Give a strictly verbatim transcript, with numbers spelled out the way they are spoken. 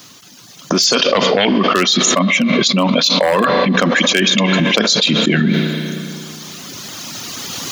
The set of all recursive functions is known as R in computational complexity theory.